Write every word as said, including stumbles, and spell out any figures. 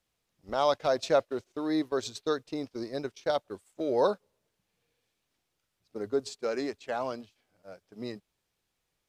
Malachi chapter three, verses thirteen through the end of chapter four. It's been a good study, a challenge uh, to me